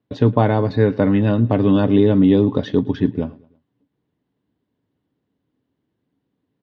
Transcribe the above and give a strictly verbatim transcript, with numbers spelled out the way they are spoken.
El seu pare va ser determinant per donar-li la millor educació possible.